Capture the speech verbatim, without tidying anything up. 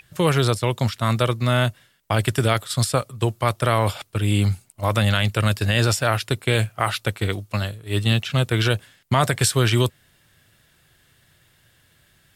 Považujem za celkom štandardné, aj keď teda, ako som sa dopatral pri hľadaní na internete, nie je zase až také, až také úplne jedinečné, takže má také svoj život.